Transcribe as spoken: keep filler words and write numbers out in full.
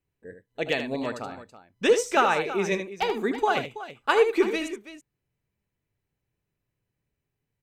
Again, one more time. This guy is in every play. I am convinced